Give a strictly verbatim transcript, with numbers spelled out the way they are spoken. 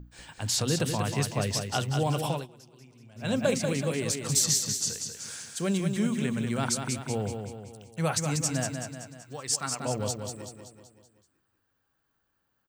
and solidified his place as one of Hollywood's leading men. And then basically what you've got here is consistency. So when you Google him and you ask people, you ask the internet what his stand-up role was,